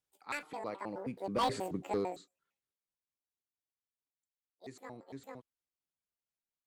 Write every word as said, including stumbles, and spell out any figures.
I feel like on a weekly basis because it's going it's going